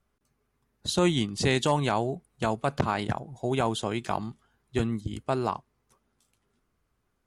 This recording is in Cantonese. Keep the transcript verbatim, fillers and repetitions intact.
雖然卸妝油又不太油，好有水感，潤而不膩